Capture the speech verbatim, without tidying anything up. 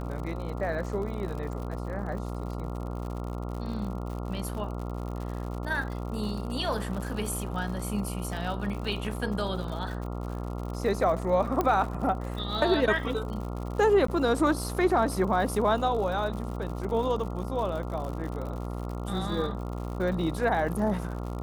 能给你带来收益的那种，那其实还是挺幸福的。嗯，没错。那你你有什么特别喜欢的兴趣，想要为为之奋斗的吗？写小说吧，哦、但是也不能，但是也不能说非常喜欢，喜欢到我要就是本职工作都不做了，搞这个，就是、哦、对理智还是在的。